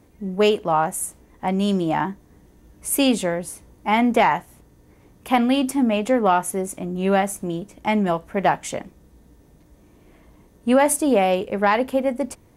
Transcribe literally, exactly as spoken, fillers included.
weight loss, anemia, seizures, and death can lead to major losses in U S meat and milk production. U S D A eradicated the